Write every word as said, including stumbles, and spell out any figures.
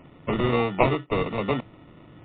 いろいろバグったら、どんどん